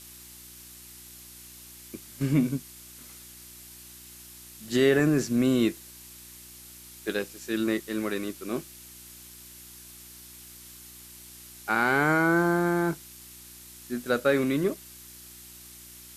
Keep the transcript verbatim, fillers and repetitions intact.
Jaren Smith. Espera, este es el, ne- el morenito, ¿no? Ah, ¿se trata de un niño?